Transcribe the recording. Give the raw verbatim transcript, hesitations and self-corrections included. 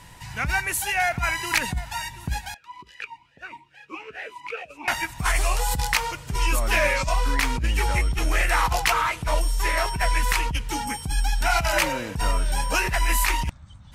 Now let me see everybody do this. Let's go. Snap your fingers, but do you still? Then you can do it all by yourself. Let me see you do it. Hey. Let me see you.